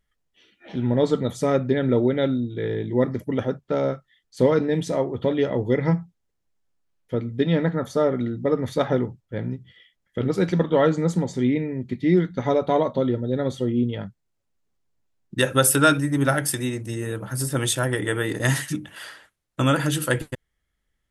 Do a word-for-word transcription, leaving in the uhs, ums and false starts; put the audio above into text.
المناظر نفسها الدنيا ملونة، ال- الورد في كل حتة، سواء النمسا أو إيطاليا أو غيرها. فالدنيا هناك نفسها، البلد نفسها حلوة، فاهمني. فالناس قالت لي برضو عايز ناس مصريين كتير، تعالى تعالى إيطاليا مليانة مصريين يعني. دي بس لا، دي دي بالعكس، دي دي بحسسها مش حاجة إيجابية يعني. أنا رايح أشوف